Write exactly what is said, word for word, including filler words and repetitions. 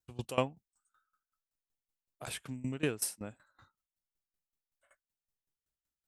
botão, acho que me mereço, né?